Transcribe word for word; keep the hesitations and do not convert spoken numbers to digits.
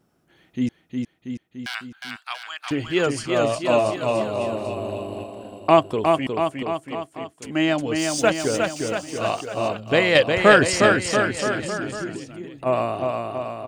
He he he he. he I went to his uh, uh, uh, uncle. Uncle, uncle, uncle, uncle. Man was man such was a, such a, a, a bad, bad person. Uh, uh,